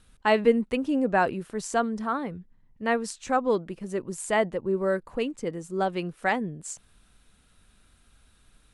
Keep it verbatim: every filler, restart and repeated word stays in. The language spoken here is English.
I've been thinking about you for some time, and I was troubled because it was said that we were acquainted as loving friends.